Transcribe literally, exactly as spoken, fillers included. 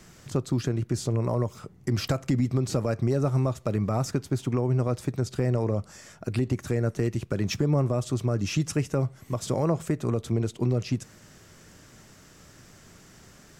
zwar zuständig bist, sondern auch noch im Stadtgebiet Münsterwald mehr Sachen machst. Bei den Baskets bist du, glaube ich, noch als Fitnesstrainer oder Athletiktrainer tätig. Bei den Schwimmern warst du es mal. Die Schiedsrichter machst du auch noch fit oder zumindest unseren Schiedsrichter.